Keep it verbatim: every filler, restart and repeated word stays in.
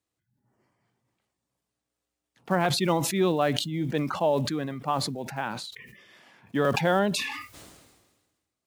Perhaps you don't feel like you've been called to an impossible task. You're a parent,